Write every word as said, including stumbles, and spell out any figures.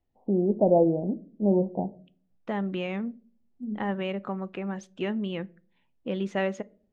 Sí, estaría bien. Me gusta. También, a ver, ¿cómo que más? Dios mío. Elizabeth